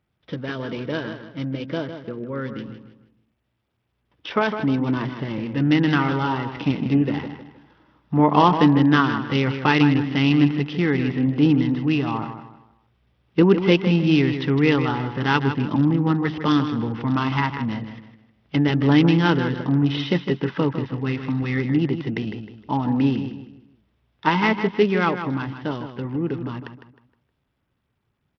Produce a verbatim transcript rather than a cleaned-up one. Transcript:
to validate us and make us feel worthy. Trust me when I say the men in our lives can't do that. More often than not, they are fighting the same insecurities and demons we are. It would take me years to realize that I was the only one responsible for my happiness, and that blaming others only shifted the focus away from where it needed to be, on me. I had to figure out for myself the root of my